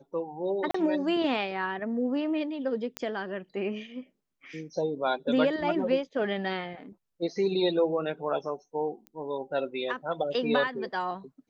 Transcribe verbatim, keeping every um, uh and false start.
तो वो अरे उसमें। मूवी है यार, मूवी में नहीं लॉजिक चला करते। हम्म, सही बात है, बट रियल लाइफ मतलब बेस्ड थोड़े ना है। इसीलिए लोगों ने थोड़ा सा उसको वो कर दिया आप था, एक बाकी और बात कोई। बताओ,